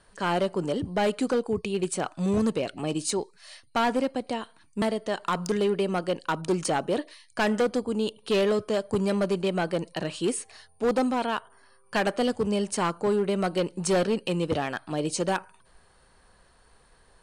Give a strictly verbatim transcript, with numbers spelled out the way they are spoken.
കാരക്കുന്നിൽ ബൈക്കുകൾ കൂട്ടിയിടിച്ച മൂന്ന് പേർ മരിച്ചു. പാതിരപ്പറ്റ മരത്ത് അബ്ദുള്ളയുടെ മകൻ അബ്ദുൽ ജാബിർ, കണ്ടോത്തുകുനി കേളോത്ത് കുഞ്ഞമ്മദിന്റെ മകൻ റഹീസ്, പൂതമ്പാറ കടത്തലക്കുന്നിൽ ചാക്കോയുടെ മകൻ ജെറിൻ എന്നിവരാണ് മരിച്ചത്.